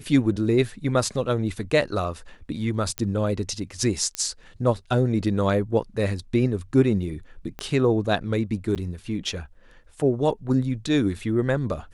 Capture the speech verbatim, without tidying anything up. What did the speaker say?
If you would live, you must not only forget love, but you must deny that it exists. Not only deny what there has been of good in you, but kill all that may be good in the future. For what will you do if you remember?